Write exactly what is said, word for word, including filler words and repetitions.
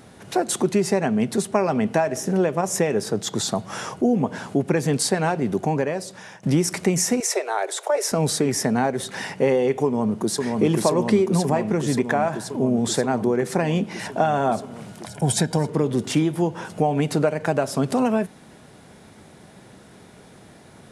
Precisa discutir seriamente. Os parlamentares têm que levar a sério essa discussão. Uma, o presidente do Senado e do Congresso diz que tem seis cenários. Quais são os seis cenários é, econômicos? econômicos? Ele falou que não vai prejudicar o senador Efraim, ah, o setor produtivo com o aumento da arrecadação. Então, ela vai...